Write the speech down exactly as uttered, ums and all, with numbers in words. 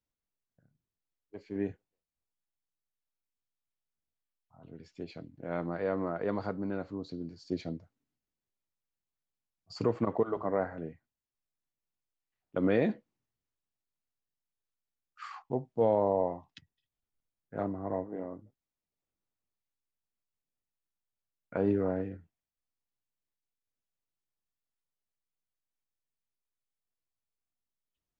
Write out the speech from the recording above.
لف بيه على البلاي ستيشن. يا ما يا ما يا ما خد مننا فلوس البلاي ستيشن ده. مصروفنا كله كان رايح عليه. لما ايه؟ اوبا. يا نهار ابيض. ايوه ايوه.